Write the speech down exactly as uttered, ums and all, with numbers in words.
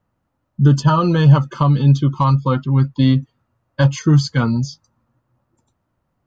The town may have come into conflict with the Etruscans.